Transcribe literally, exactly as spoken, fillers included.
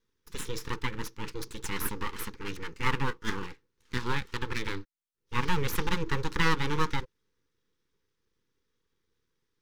Jestli strateg ve společnosti C S B Asset Management. Jardo, ahoj. Ahoj a dobrý den. Jardo, my se budeme tentokrát věnovat